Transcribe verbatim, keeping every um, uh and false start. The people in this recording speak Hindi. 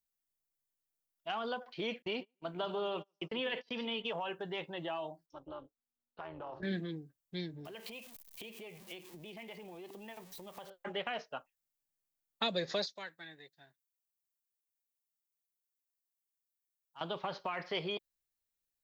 क्या मतलब ठीक थी, मतलब इतनी अच्छी भी नहीं कि हॉल पे देखने जाओ, मतलब काइंड ऑफ, हम्म हम्म हम्म मतलब ठीक ठीक एक डिसेंट जैसी मूवी है। तुमने तुमने फर्स्ट पार्ट देखा है इसका? हाँ भाई फर्स्ट पार्ट मैंने देखा है। हाँ तो फर्स्ट पार्ट से ही